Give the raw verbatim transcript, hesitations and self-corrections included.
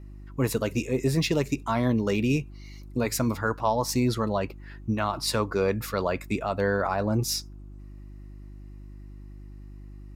what is it like the isn't she like the Iron Lady? Like some of her policies were like not so good for like the other islands.